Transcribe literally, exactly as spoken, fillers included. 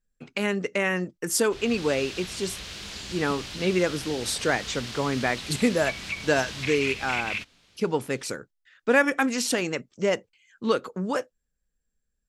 And, and so anyway, it's just, you know, maybe that was a little stretch of going back to the, the, the, uh, kibble fixer. But I'm, I'm just saying that, that, look, what,